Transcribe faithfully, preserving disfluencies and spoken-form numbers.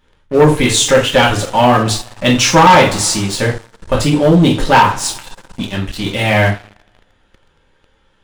Orpheus stretched out his arms and tried to seize her, but he only clasped the empty air.